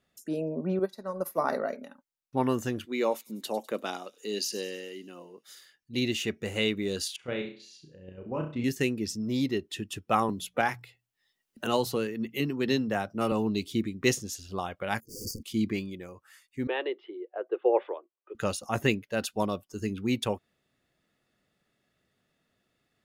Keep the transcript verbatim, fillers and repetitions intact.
It's being rewritten on the fly right now. One of the things we often talk about is, uh, you know, leadership behaviors, traits. Uh, what do you think is needed to, to bounce back? And also in, in within that, not only keeping businesses alive, but actually keeping, you know, humanity at the forefront. Because I think that's one of the things we talk